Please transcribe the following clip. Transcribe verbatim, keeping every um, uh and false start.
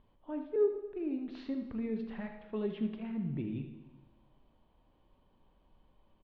Are you being simply as tactful as you can be?